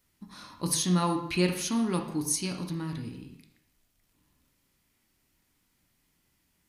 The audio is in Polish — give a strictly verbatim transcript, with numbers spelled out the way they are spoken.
otrzymał pierwszą lokucję od Maryi.